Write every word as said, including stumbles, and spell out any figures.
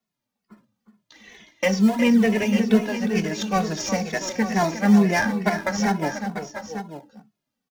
És moment d'agrair totes aquelles coses seques que cal remullar per passar boca.